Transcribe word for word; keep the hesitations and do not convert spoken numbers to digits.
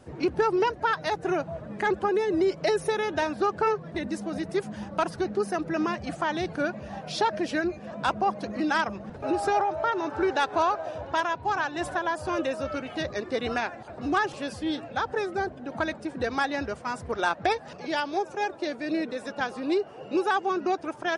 Ils ne peuvent même pas être cantonnés ni insérés dans aucun des dispositifs parce que tout simplement il fallait que chaque jeune apporte une arme. Nous ne serons pas non plus d'accord par rapport à l'installation des autorités intérimaires. Moi je suis la présidente du collectif des Maliens de France pour la paix. Il y a mon frère qui est venu des États-Unis. Nous avons d'autres frères